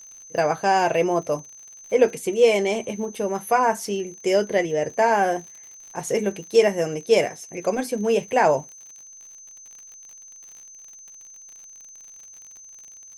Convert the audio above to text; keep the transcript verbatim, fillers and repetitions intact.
trabajar remoto. Es lo que se viene, es mucho más fácil, te da otra libertad, haces lo que quieras de donde quieras. El comercio es muy esclavo.